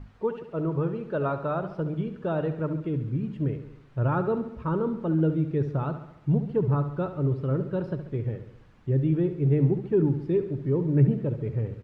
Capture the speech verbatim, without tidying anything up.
कुछ अनुभवी कलाकार संगीत कार्यक्रम के बीच में रागम थानम पल्लवी के साथ मुख्य भाग का अनुसरण कर सकते हैं, यदि वे इन्हें मुख्य रूप से उपयोग नहीं करते हैं।